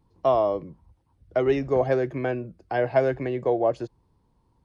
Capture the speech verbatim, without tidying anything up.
Um, I really go highly recommend. I highly recommend you go watch this.